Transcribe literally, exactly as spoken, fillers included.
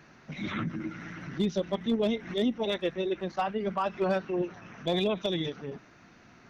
जी sir, पति वही यहीं पर रहते थे, लेकिन शादी के बाद जो है तो बेंगलोर चले गए थे।